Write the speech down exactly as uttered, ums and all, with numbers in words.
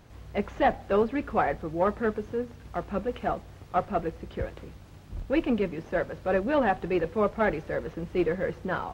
except those required for war purposes or public health or public security. We can give you service, but it will have to be the four-party service in Cedarhurst now.